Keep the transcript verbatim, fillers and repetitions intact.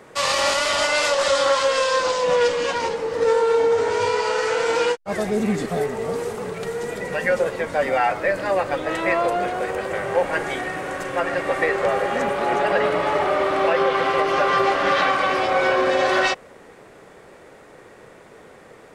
また出るんじゃないの？先ほどの周回は前半は簡単にペースを落としておりましたが、後半にまでちょっとペースを上げて、かなり倍を